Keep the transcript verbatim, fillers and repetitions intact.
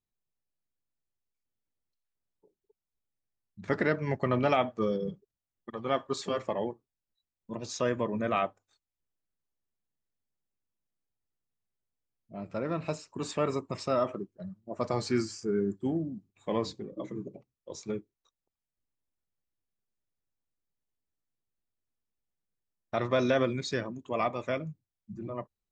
فاكر يا ابني ما كنا بنلعب كنا بنلعب كروس فاير فرعون، نروح السايبر ونلعب. يعني تقريبا حاسس كروس فاير ذات نفسها قفلت، يعني هم فتحوا سيز اتنين خلاص كده قفلت اصلا. عارف بقى اللعبه اللي نفسي هموت والعبها فعلا، دي اللي انا